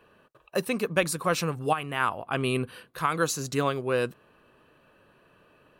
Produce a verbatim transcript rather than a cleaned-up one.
I think it begs the question of why now? I mean, Congress is dealing with